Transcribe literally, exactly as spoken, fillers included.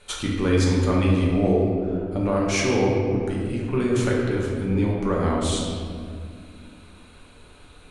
Keep blazing Carnegie Hall, and I'm sure would be equally effective in Neil Brows.